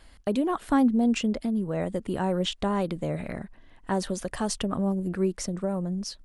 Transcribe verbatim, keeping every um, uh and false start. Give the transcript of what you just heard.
I do not find mentioned anywhere that the Irish dyed their hair, as was the custom among the Greeks and Romans.